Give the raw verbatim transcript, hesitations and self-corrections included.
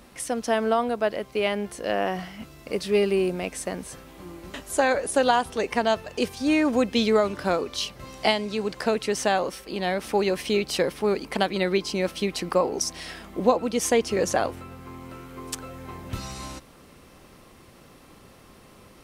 Some time longer, but at the end uh, it really makes sense. So, so lastly, kind of, if you would be your own coach and you would coach yourself, you know, for your future, for kind of, you know, reaching your future goals, what would you say to yourself?